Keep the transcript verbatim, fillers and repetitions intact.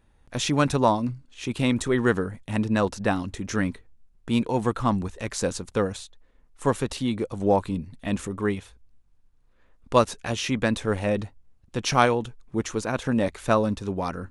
As she went along, she came to a river and knelt down to drink, being overcome with excess of thirst, for fatigue of walking and for grief. But as she bent her head, the child which was at her neck fell into the water,